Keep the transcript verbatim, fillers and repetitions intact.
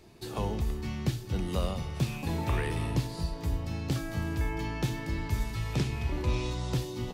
Hope and love and grace.